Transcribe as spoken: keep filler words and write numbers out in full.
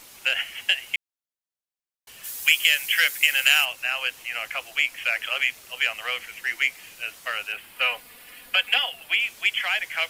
the weekend trip in and out. Now it's, you know, a couple weeks, actually. I'll be, I'll be on the road for three weeks as part of this. So, but no, we, we try to cover